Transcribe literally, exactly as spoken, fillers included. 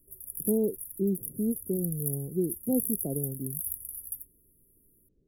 So is she staying near? Wait, what is she studying again?